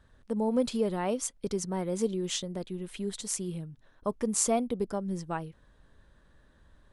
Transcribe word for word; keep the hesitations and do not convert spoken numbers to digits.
The moment he arrives, it is my resolution that you refuse to see him or consent to become his wife.